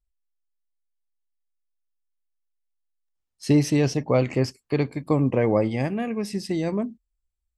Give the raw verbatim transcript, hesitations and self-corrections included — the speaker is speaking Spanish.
Sí, sí, ya sé cuál, que es, creo que con Reguayana, algo así se llaman.